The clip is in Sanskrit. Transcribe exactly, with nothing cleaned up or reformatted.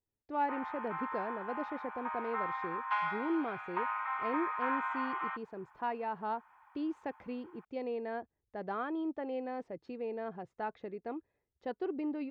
चत्वारिंशदधिकनवदशशतं तमे वर्षे जून् मासे एन् एन् सी इति संस्थायाः टी सख्री इत्यनेन तदानीन्तनेन सचिवेन हस्ताक्षरितं चतुर्बिन्दुयुक्तं